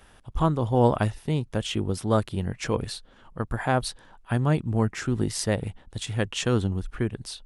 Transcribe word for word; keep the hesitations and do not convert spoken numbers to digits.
Upon the whole, I think that she was lucky in her choice, or perhaps I might more truly say that she had chosen with prudence.